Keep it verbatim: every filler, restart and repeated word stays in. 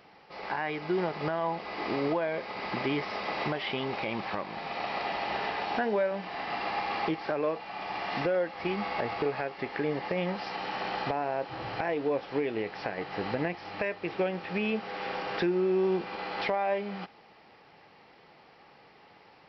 I do not know where this machine came from. And well, it's a lot dirty, I still have to clean things, but I was really excited. The next step is going to be to try